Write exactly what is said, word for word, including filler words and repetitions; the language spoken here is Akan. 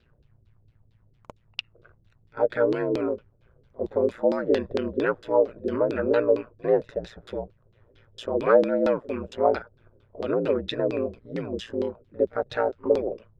Akamman mu no, ɔkɔmfo yɛ ntamgyinafo de ma nananom ne ateasefo. Sɛ ɔman no yɛ mfomso a, ɔno na ogyina mu yi mmusuo de pata ma wɔn.